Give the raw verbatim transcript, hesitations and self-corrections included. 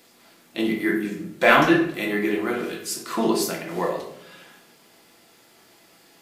And you, you're, you've bound it and you're getting rid of it. It's the coolest thing in the world.